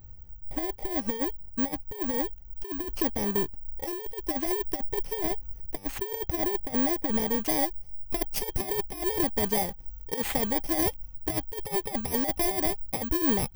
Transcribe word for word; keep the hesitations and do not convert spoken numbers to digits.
هذه مسألة ଦୁଃଖିତାଣ୍ଡୁ ଏମିତି କେଜାଣି କେତେଥର କାଶ୍ମୀର ଠାରୁ କନ୍ୟାକୁମାରୀ ଯାଏ କଚ୍ଛ ଠାରୁ କାମରୂପ ଯାଏ ଏସବୁ ଖେଳ ପ୍ରତ୍ୟେକଙ୍କ ବାଲ୍ୟକାଳର ଅଭିନ୍ନ